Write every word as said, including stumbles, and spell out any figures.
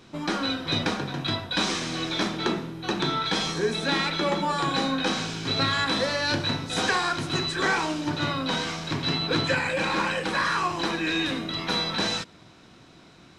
As I go on, my head starts to drone. The day I